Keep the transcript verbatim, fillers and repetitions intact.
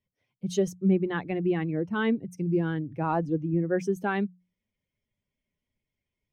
It's just maybe not going to be on your time. It's going to be on God's or the universe's time.